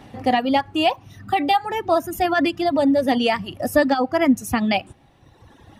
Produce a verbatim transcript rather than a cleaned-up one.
करावी लागतेय. खड्ड्यामुळे बस सेवा देखील बंद झाली आहे असं गावकऱ्यांचं सांगणं आहे.